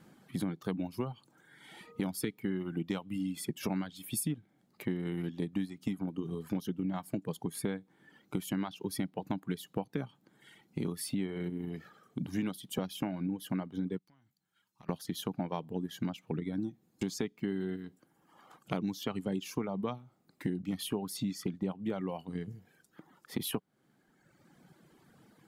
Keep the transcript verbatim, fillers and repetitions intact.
ils ont de très bons joueurs. Et on sait que le derby, c'est toujours un match difficile, que les deux équipes vont, vont se donner à fond parce qu'on sait que c'est un match aussi important pour les supporters. Et aussi, euh, vu notre situation, nous aussi, on a besoin des points. Alors c'est sûr qu'on va aborder ce match pour le gagner. Je sais que l'atmosphère, il va être chaud là-bas, que bien sûr aussi, c'est le derby, alors euh, c'est sûr.